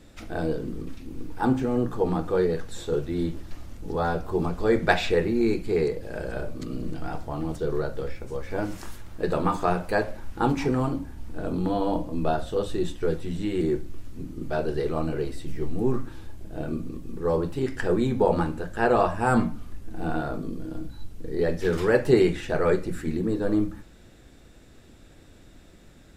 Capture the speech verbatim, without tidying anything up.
همچنان کمک‌های اقتصادی و کمک‌های بشری که افغان‌ها ضرورت داشته باشند ادامه خواهد کرد. همچنان ما بر اساس استراتژی بعد از اعلان رئیس جمهور رابطه قوی با منطقه را هم یک ضرورت شرایط فعلی می‌دانیم.